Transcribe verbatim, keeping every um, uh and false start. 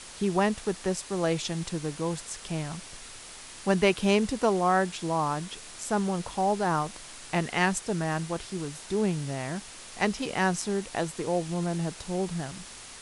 he went with this relation to the ghost's camp. When they came to the large lodge, someone called out and asked the man what he was doing there, and he answered as the old woman had told him.